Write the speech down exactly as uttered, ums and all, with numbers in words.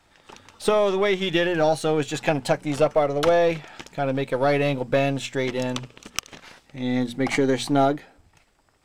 So the way he did it also is just kind of tuck these up out of the way, kind of make a right angle bend straight in, and just make sure they're snug.